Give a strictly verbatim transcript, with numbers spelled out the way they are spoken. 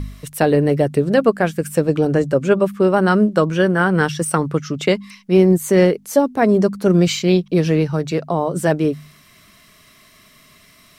wcale negatywne, bo każdy chce wyglądać dobrze, bo wpływa nam dobrze na nasze samopoczucie. Więc co pani doktor myśli, jeżeli chodzi o zabiegi?